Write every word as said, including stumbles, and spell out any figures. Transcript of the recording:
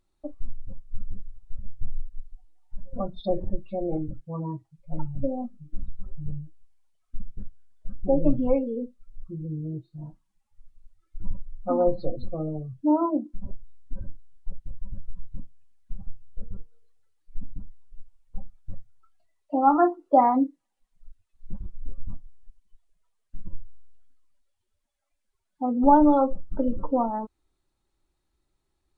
Want to take a picture of me before and after? Yeah. Mm-hmm. They can hear you. You can use that. Oh, wait, so it's going on. No. Okay, I'm almost done. I have one little pretty corner.